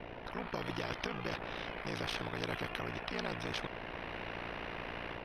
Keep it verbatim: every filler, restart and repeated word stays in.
Krumpel, vigyázz többre, nézesse meg a gyerekekkel, hogy itt én edzel, és